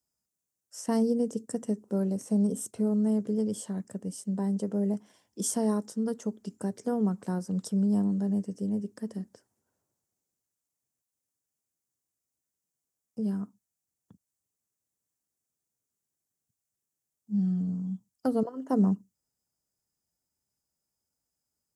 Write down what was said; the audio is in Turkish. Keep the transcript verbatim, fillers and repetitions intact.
Sen yine dikkat et böyle seni ispiyonlayabilir iş arkadaşın. Bence böyle iş hayatında çok dikkatli olmak lazım. Kimin yanında ne dediğine dikkat et. Ya hmm. O zaman tamam.